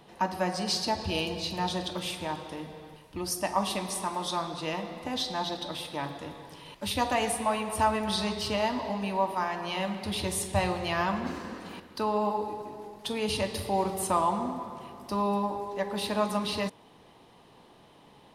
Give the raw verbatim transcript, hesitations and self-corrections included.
a dwadzieścia pięć na rzecz oświaty, plus te osiem w samorządzie też na rzecz oświaty. Oświata jest moim całym życiem, umiłowaniem, tu się spełniam, tu czuję się twórcą, tu jakoś rodzą się